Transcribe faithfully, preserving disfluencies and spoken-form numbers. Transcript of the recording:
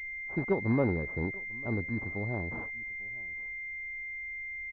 She's got the money, I think, and the beautiful house.